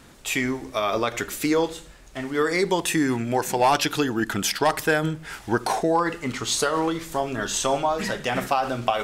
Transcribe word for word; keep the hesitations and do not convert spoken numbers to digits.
to uh, electric fields, and we were able to morphologically reconstruct them, record intracellularly from their somas, identify them by